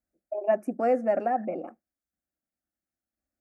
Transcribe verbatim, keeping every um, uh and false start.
De verdad, si puedes verla, vela.